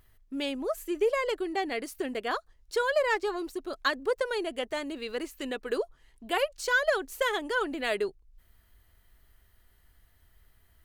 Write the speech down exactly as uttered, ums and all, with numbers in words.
మేము శిథిలాల గుండా నడుస్తుండగా చోళ రాజవంశపు అద్భుతమైన గతాన్ని వివరిస్తున్నప్పుడు గైడ్ చాలా ఉత్సాహంగా ఉండినాడు.